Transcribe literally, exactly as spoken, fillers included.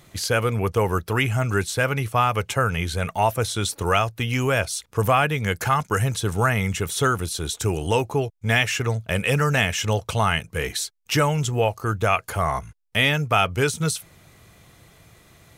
Seven with over three hundred seventy-five attorneys and offices throughout the U S, providing a comprehensive range of services to a local, national, and international client base. Jones Walker dot com. And by Business